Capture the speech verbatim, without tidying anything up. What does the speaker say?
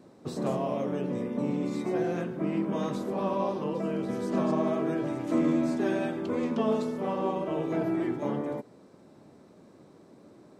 A star in the east and we must follow. There's a star in the east and we must follow if we want to.